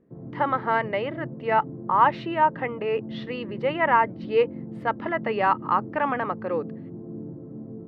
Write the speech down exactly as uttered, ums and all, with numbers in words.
प्रथमः नैऋत्य आशियाखण्डे श्रीविजयराज्ये सफलतया आक्रमणमकरोत्।